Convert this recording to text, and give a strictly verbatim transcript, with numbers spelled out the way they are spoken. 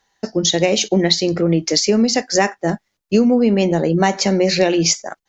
s'aconsegueix una sincronització més exacta i un moviment de la imatge més realista.